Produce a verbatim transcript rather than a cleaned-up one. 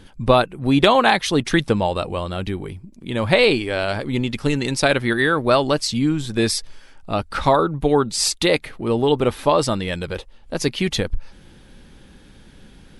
But we don't actually treat them all that well now, do we? You know, hey, uh, you need to clean the inside of your ear? Well, let's use this uh, cardboard stick with a little bit of fuzz on the end of it. That's a Q-tip.